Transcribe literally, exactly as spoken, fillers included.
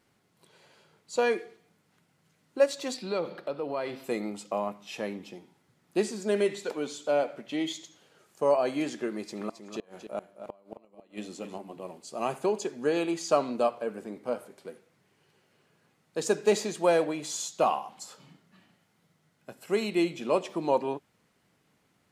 So let's just look at the way things are changing. This is an image that was uh, produced for our user group meeting last year uh, by one of our users at McDonald's, and I thought it really summed up everything perfectly. They said this is where we start. A three D geological model